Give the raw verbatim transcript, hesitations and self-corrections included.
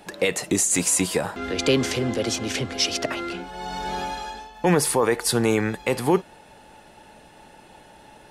Ed ist sich sicher. Durch den Film werde ich in die Filmgeschichte eingehen. Um es vorwegzunehmen, Ed Wood